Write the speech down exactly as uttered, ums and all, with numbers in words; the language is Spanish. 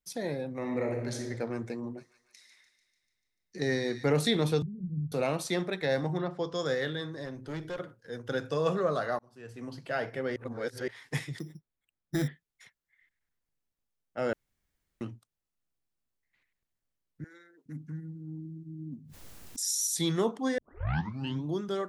sé nombrar específicamente en una. Eh, pero sí, nosotros venezolanos siempre que vemos una foto de él en, en Twitter, entre todos lo halagamos y decimos que, ay, qué bello como ese. A ver. Mm, mm, mm. Si no pudiera ningún dolor